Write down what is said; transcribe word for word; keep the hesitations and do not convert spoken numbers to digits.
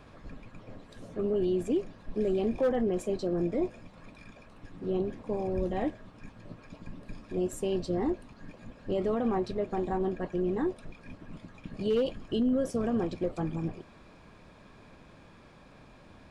ரொம்ப ஈஸி. இந்த என்கோடட் மெசேஜை வந்து என்கோடட் மெசேஜை எதோட மல்டிப்ளை பண்ணுறாங்கன்னு பார்த்தீங்கன்னா ஏ இன்வர்ஸோட மல்டிப்ளை பண்ணுறாங்க.